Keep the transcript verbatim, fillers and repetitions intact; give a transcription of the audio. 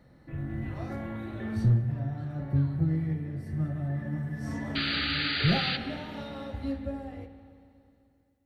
So happy Christmas. I love you, babe.